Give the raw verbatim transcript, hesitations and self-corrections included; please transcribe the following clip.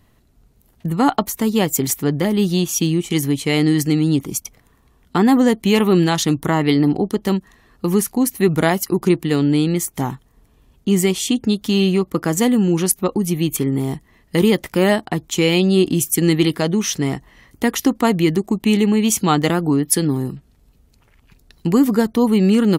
Два обстоятельства дали ей сию чрезвычайную знаменитость. Она была первым нашим правильным опытом в искусстве брать укрепленные места. И защитники ее показали мужество удивительное, редкое, отчаяние истинно великодушное, так что победу купили мы весьма дорогою ценою. Быв готовы мирно